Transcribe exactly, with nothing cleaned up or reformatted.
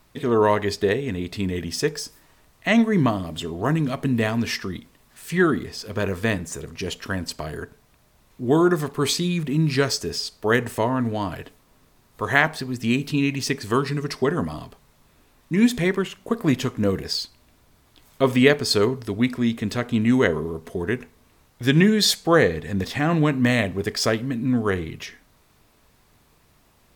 particular August day in eighteen eighty-six, angry mobs are running up and down the street, furious about events that have just transpired. Word of a perceived injustice spread far and wide. Perhaps it was the eighteen eighty-six version of a Twitter mob. Newspapers quickly took notice. Of the episode, the Weekly Kentucky New Era reported, "The news spread and the town went mad with excitement and rage."